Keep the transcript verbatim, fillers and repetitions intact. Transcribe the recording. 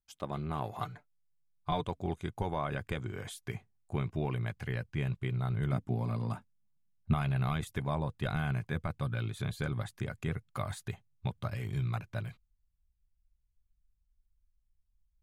kiinnostavan nauhan. Auto kulki kovaa ja kevyesti, kuin puoli metriä tienpinnan yläpuolella. Nainen aisti valot ja äänet epätodellisen selvästi ja kirkkaasti, mutta ei ymmärtänyt.